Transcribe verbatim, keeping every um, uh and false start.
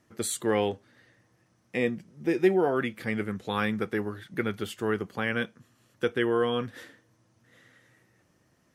the Skrull, and they, they were already kind of implying that they were going to destroy the planet that they were on.